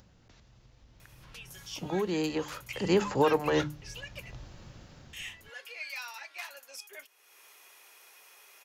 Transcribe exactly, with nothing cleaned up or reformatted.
Гуреев. Реформы.